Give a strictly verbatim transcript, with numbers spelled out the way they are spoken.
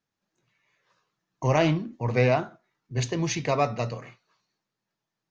Orain, ordea, beste musika bat dator.